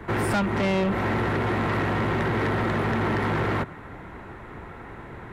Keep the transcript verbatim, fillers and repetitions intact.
something